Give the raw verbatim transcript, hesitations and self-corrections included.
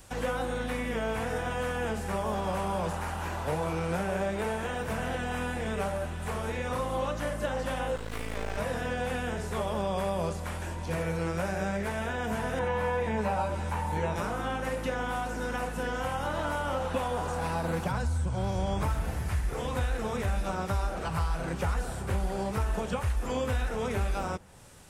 کجا رو به روی غم